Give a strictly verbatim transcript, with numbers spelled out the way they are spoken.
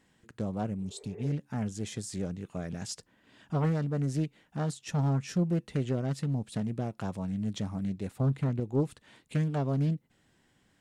داور موسیقی ارزش زیادی قائل است. آقای البنیزی از چهارچوب تجارت مبتنی بر قوانین جهانی دفاع کرد و گفت که این قوانین